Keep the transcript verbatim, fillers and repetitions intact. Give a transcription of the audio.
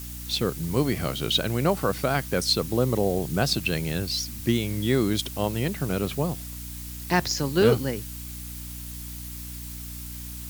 certain movie houses. And we know for a fact that subliminal messaging is being used on the internet as well. Absolutely. Yeah.